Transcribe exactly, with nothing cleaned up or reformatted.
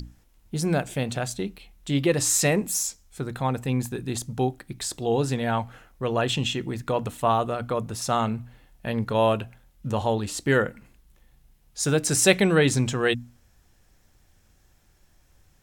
Isn't that fantastic? Do you get a sense for the kind of things that this book explores in our relationship with God the Father, God the Son, and God the Holy Spirit? So that's the second reason to read.